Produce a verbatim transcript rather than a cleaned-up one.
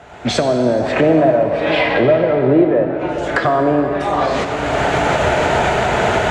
Showing the Scream Meadows, Love It or Leave It, calming.